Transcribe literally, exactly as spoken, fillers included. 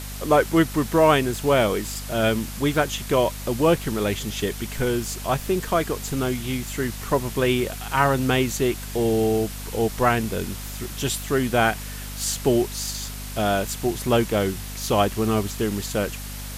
like with, with Brian as well, is um, we've actually got a working relationship, because I think I got to know you through probably Aaron Mazik or or Brandon, th- just through that sports uh, sports logo side when I was doing research